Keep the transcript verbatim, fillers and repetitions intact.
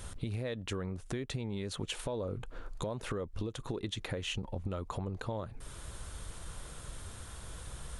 He had, during the thirteen years which followed, gone through a political education of no common kind.